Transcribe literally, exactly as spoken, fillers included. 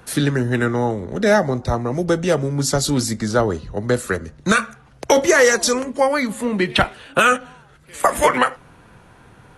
film hwene no wo de amontamra mo ba bia mo musa so zigiza we o be frɛ me na obi a ye te nko wa yifun betwa ha fa phone ma